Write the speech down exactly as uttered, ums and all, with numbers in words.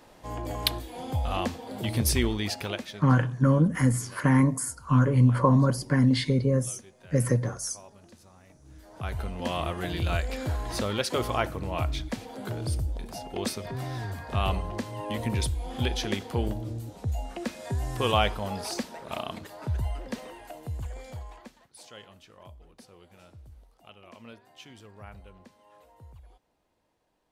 Um, you can see all these collections are known as francs or in former Spanish areas, pesetas. Icon Noir I really like. So let's go for Icon Noir because it's awesome. Um, you can just literally pull, pull icons um, straight onto your artboard. So we're gonna, I don't know, I'm gonna choose a random